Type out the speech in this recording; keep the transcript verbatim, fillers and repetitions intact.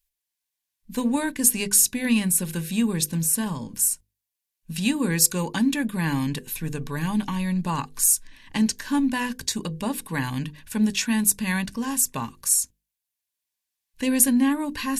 The work is the experience of the viewers themselves. Viewers go underground through the brown iron box and come back to above ground from the transparent glass box. There is a narrow passage